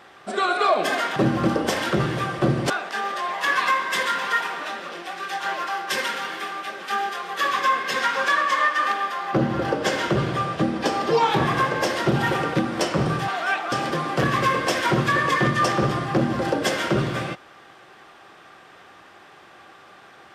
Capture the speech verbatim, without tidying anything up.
Let's go, let's go!